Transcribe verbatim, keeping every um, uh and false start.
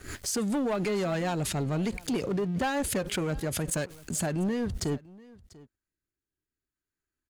så vågar jag i alla fall vara lycklig. Och det är därför jag tror att jag faktiskt så här, så här, nu typ